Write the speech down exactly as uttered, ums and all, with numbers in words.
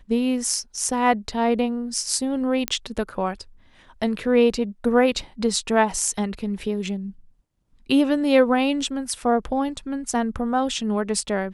These sad tidings soon reached the court, and created great distress and confusion. Even the arrangements for appointments and promotion were disturbed,